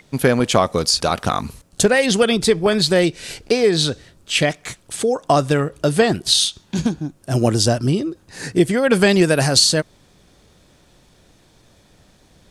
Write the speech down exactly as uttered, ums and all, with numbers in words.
family chocolates dot com. Today's Winning Tip Wednesday is check for other events. And what does that mean? If you're at a venue that has several